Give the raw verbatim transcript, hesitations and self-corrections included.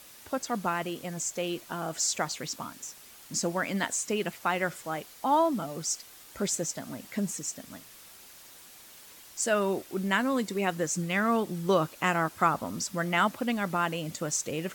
puts our body in a state of stress response. And so we're in that state of fight or flight almost persistently, consistently. So not only do we have this narrow look at our problems, we're now putting our body into a state of